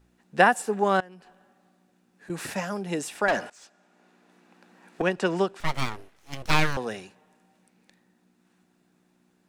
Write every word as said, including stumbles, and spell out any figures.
That's the one who found his friends, went to look for them in Galilee.